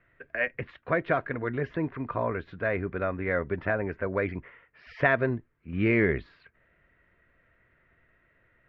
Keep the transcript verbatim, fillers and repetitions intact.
uh, it's quite shocking. We're listening from callers today who've been on the air, who've been telling us they're waiting seven years.